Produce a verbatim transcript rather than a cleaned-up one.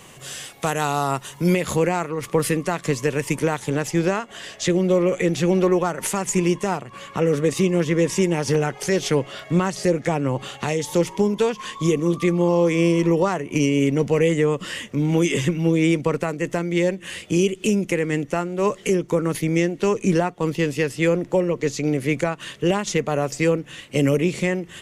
para mejorar los porcentajes de reciclaje en la ciudad. Segundo, en segundo lugar, facilitar a los vecinos y vecinas el acceso más cercano a estos puntos. Y en último lugar, y no por ello muy, muy importante también, ir incrementando el conocimiento y la concienciación con lo que significa la separación en origen